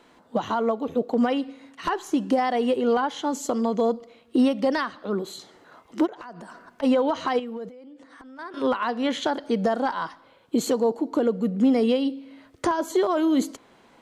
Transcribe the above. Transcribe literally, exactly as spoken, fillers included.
waxaa lagu xukumay xabsi gaaraya ilaa shan sannadood iyo ganaax culus. Burcadda ayaa waxa ay wadeen hanaan lacagyo sharci darro ah isagoo ku kala gudbinayay taasi oo